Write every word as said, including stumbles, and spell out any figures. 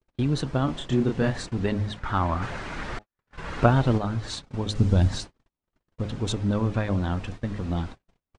He was about to do the best within his power. Bad, alas, was the best, but it was of no avail now to think of that.